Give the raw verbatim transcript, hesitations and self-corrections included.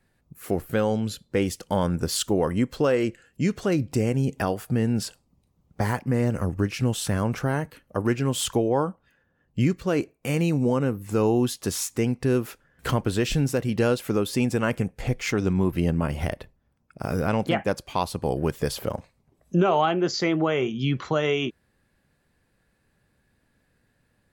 for films based on the score. You play you play Danny Elfman's Batman original soundtrack, original score. You play any one of those distinctive compositions that he does for those scenes, and I can picture the movie in my head. Uh, I don't think yeah. that's possible with this film. No, I'm the same way. You play